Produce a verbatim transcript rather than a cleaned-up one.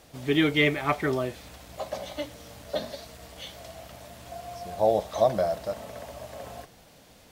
Video game afterlife. It's the Hall of Combat.